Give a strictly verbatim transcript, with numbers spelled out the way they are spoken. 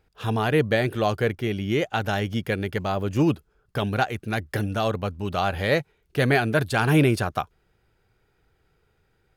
ہمارے بینک لاکر کے لیے ادائیگی کرنے کے باوجود کمرہ اتنا گندا اور بدبودار ہے کہ میں اندر جانا ہی نہیں چاہتا۔